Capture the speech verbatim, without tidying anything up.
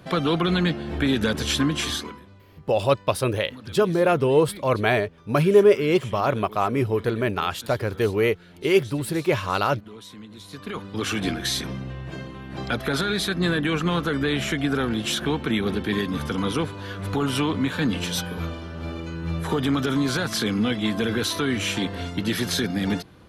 подобранными передаточными числами. बहुत पसंद है जब मेरा दोस्त और मैं महीने में एक बार मकामी होटल में नाश्ता करते हुए एक दूसरे के हालात лошадиных сил. Отказались от ненадежного тогда еще гидравлического привода передних тормозов в пользу механического. В ходе модернизации многие дорогостоящие и дефицитные материалы